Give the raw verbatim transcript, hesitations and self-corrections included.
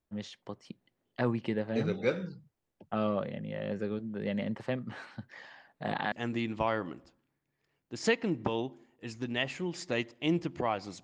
مش بطيء قوي كده، ايه ده فاهم؟ بجد؟ اه يعني اذا كنت يعني انت فاهم. and the environment. The second bill is the National State Enterprises